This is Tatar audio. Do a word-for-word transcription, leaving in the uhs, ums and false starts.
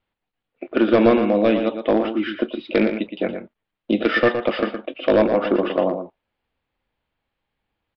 Берзаман малай ят тавыш ишетеп сискәнеп киткән, иде шарт та шорт итеп салам ашый башлаган.